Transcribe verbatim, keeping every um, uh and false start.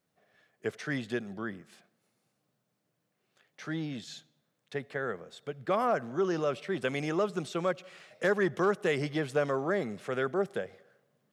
if trees didn't breathe. Trees take care of us. But God really loves trees. I mean, he loves them so much, every birthday he gives them a ring for their birthday.